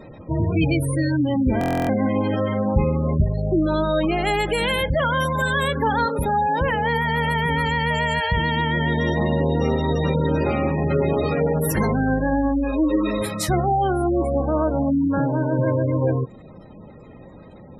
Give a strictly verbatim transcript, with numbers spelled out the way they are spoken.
있으면 너에게 정말 감사해. 사랑은 처음처럼 날